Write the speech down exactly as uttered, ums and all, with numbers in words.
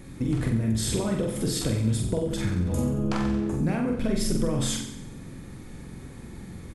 You can then slide off the stainless bolt handle. Now replace the brass